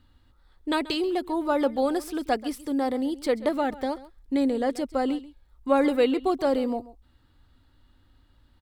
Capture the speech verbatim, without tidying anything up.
నా టీంలకు వాళ్ళ బోనస్లు తగ్గిస్తున్నారని చెడ్డ వార్త నేనెలా చెప్పాలి? వాళ్ళు వెళ్లిపోతారేమో.